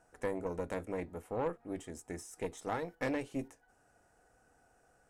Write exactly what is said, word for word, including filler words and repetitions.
rectangle that I've made before, which is this sketch line, and I hit